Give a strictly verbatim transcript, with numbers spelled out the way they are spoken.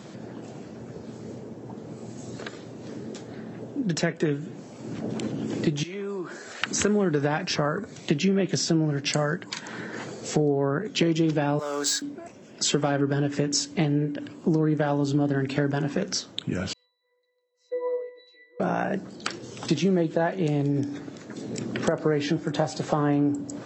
Detective, did you, similar to that chart, did you make a similar chart for J J Vallo's survivor benefits and Lori Vallo's mother and care benefits? Yes. Similarly, did you, uh, did you make that in preparation for testifying